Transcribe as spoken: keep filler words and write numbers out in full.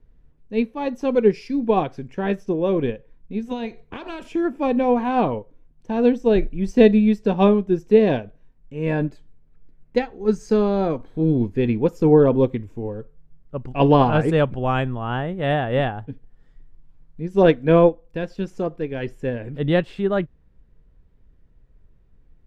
Then he finds some in her shoebox and tries to load it. He's like, I'm not sure if I know how. Tyler's like, you said you used to hunt with his dad. And that was, uh, ooh, Vinny, what's the word I'm looking for? A, bl- a lie. I say a blind lie? Yeah, yeah. He's like, no, that's just something I said. And yet she, like,